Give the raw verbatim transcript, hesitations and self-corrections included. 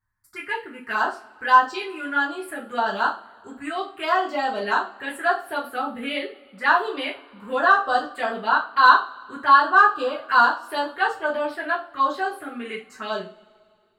जिमनास्टिकक विकास प्राचीन यूनानी सब द्वारा उपयोग कयल जाय वला कसरत सबसँ भेल जाहिमे घोड़ा पर चढ़बा आ उतारबा के आ सर्कस प्रदर्शनक कौशल सम्मिलित छल।